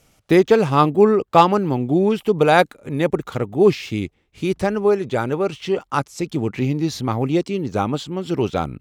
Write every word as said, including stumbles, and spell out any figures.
تیچل، ہانگُل، common mongoose تہٕ black naped خرگوش ہِوۍ ہیٚتھن وٲلۍ جانور چھِ اتھ سیٚکہِ وٕڈرِ ہِنٛدِس ماحولیٲتی نِظامس منٛز روزان۔